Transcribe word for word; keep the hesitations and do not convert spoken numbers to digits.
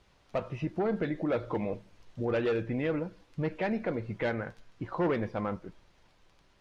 Participó en películas como Muralla de tinieblas, Mecánica mexicana y Jóvenes amantes.